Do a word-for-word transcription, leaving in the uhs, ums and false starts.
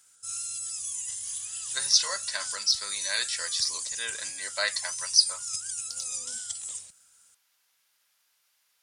The historic Temperanceville United Church is located in nearby Temperanceville.